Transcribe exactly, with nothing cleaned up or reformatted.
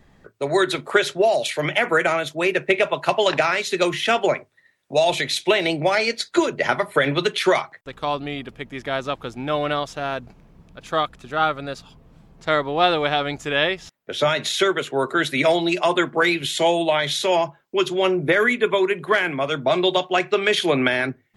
The words of Chris Walsh from Everett on his way to pick up a couple of guys to go shoveling. Walsh explaining why it's good to have a friend with a truck. They called me to pick these guys up because no one else had a truck to drive in this terrible weather we're having today. Besides service workers, the only other brave soul I saw was one very devoted grandmother bundled up like the Michelin Man